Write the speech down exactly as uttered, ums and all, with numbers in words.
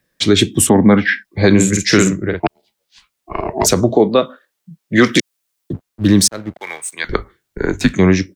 karşılaşıp bu sorunları henüz bir çözüm üret. Mesela bu konuda yurt dışı bilimsel bir konu olsun ya da e, teknolojik